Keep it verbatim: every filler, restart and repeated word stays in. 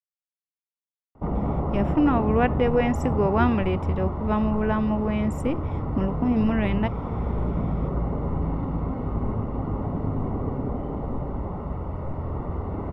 Yafuna obulwadde bw'ensigo obwamuleetera okuva mu bulamu bw'ensi mu lukumi mu lwenda